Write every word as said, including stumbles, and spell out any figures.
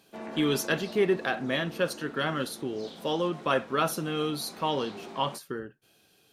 He was educated at Manchester Grammar School, followed by Brasenose College, Oxford.